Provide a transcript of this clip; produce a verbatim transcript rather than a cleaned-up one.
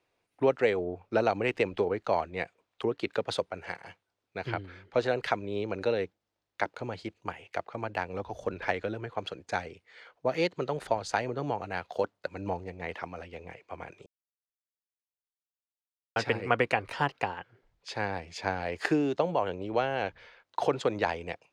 รวดเร็วแล้วเราไม่ได้เตรียมตัวไว้ก่อนเนี่ยธุรกิจก็ประสบปัญหานะครับเพราะฉะนั้นคำนี้มันก็เลยกลับเข้ามาฮิตใหม่กลับเข้ามาดังแล้วก็คนไทยก็เริ่มให้ความสนใจว่าเอ๊ะมันต้องฟอร์ไซต์มันต้องมองอนาคตแต่มันมองยังไงทำอะไรยังไงประมาณนี้มันเป็นมันเป็นการคาดการณ์ใช่ใช่คือต้องบอกอย่างนี้ว่าคนส่วนใหญ่เนี่ย